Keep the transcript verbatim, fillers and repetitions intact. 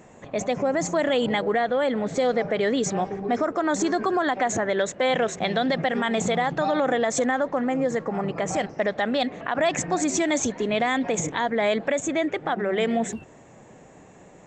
Este jueves fue reinaugurado el Museo de Periodismo, mejor conocido como la Casa de los Perros, en donde permanecerá todo lo relacionado con medios de comunicación, pero también habrá exposiciones itinerantes, habla el presidente Pablo Lemus.